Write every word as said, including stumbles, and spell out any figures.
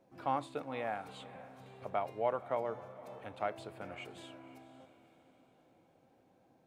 Constantly ask about watercolor and types of finishes.